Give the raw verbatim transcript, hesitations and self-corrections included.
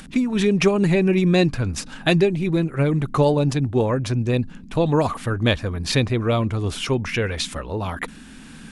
He was in John Henry Menton's, and then he went round to Collins and Ward's, and then Tom Rockford met him and sent him round to the sub-sheriffs for the lark.